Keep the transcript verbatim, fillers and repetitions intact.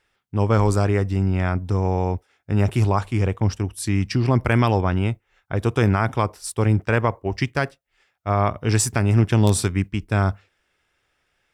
nového zariadenia do nejakých ľahkých rekonštrukcií, či už len premalovanie. Aj toto je náklad, s ktorým treba počítať, že si tá nehnuteľnosť vypýta